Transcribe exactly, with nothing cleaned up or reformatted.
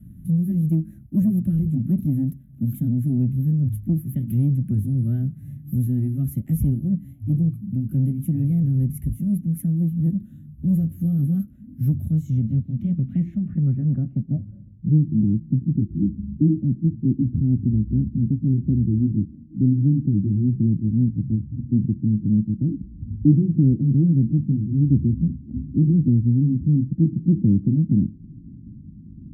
une nouvelle vidéo où je vais vous parler du web event. Donc c'est un nouveau web event un petit peu où il faut faire griller du poisson, voilà. Vous allez voir, c'est assez drôle. Et donc, donc comme d'habitude, le lien est dans la description. Et donc c'est un web event, on va pouvoir avoir, je crois, si j'ai bien compté, à peu près cent primogènes gratuitement. Donc bah, c'est plutôt cool. Et en plus c'est ultra rapide à faire. C'est un peu sur le thème de, de, de l'event que le guerrier, c'est la labyrinthe, enfin je sais pas exactement comment ça s'appelle. Et donc euh, en gros on va devoir faire griller des poissons. Et donc bah, je vais vous montrer un petit peu tout de suite euh, comment ça marche.